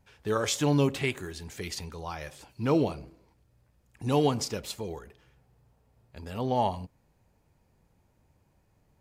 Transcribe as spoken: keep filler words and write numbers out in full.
There are still no takers in facing Goliath. No one, no one steps forward. And then along